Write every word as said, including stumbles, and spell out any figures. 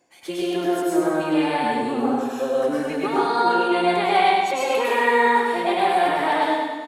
一つの未来を送り込み